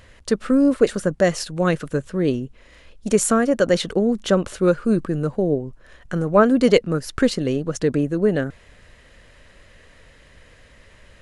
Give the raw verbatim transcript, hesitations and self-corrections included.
To prove which was the best wife of the three, he decided that they should all jump through a hoop in the hall, and the one who did it most prettily was to be the winner.